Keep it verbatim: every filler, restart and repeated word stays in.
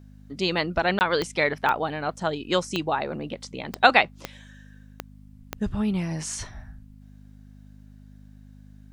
demon, but I'm not really scared of that one, and I'll tell you, you'll see why when we get to the end. Okay. The point is,